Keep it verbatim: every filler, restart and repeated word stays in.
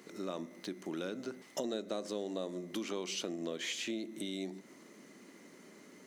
lamp typu L E D. One dadzą nam duże oszczędności i